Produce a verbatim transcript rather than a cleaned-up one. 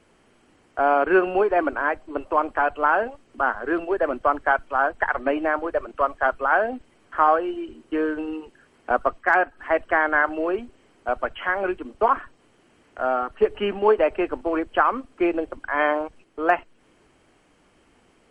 រឿងមួយដែលមិនអាចមិនទាន់កើតឡើងបាទរឿងមួយដែលមិនទាន់កើតឡើងករណីណាមួយដែលមិនទាន់កើតឡើងហើយយើងបង្កើតហេតុការណ៍ណាមួយប្រឆាំងឬជំទាស់ភាគីមួយដែលគេកំពុងរៀបចំគេនឹងសម្អាងលេស